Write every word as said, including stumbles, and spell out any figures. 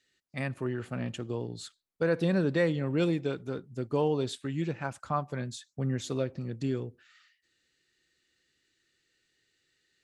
and for your financial goals. But at the end of the day, you know, really the, the, the goal is for you to have confidence when you're selecting a deal.